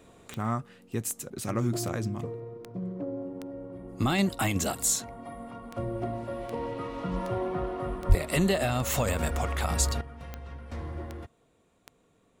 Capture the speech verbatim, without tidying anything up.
Klar, jetzt ist allerhöchste Eisenbahn. Mein Einsatz. Der N D R Feuerwehr-Podcast.